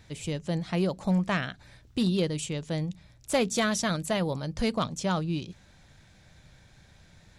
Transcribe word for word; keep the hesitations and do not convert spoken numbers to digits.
的学分，还有空大毕业的学分，再加上在我们推广教育